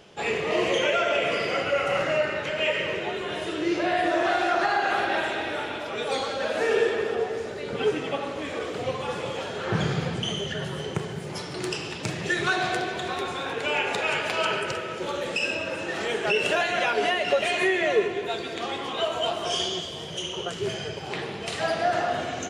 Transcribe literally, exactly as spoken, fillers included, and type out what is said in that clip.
Continue.